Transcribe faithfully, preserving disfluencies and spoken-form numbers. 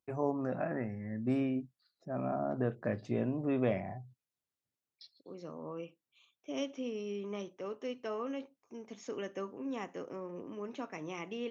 Cái hôm nữa để đi cho nó được cả chuyến vui vẻ. Ôi giời ơi! Thế thì này tớ tôi tớ nói ừm, thật sự là tớ cũng nhà tớ, ờ, cũng muốn cho cả nhà đi